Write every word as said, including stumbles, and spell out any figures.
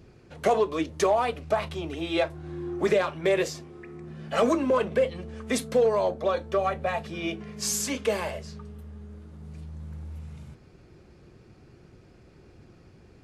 Probably died back in here without medicine. And I wouldn't mind betting this poor old bloke died back here sick as.